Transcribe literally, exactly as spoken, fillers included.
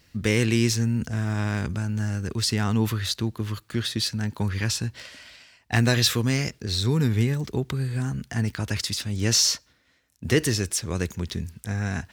bijlezen. Ik uh, ben uh, de oceaan overgestoken voor cursussen en congressen. En daar is voor mij zo'n wereld opengegaan. En ik had echt zoiets van, yes, dit is het wat ik moet doen. Uh,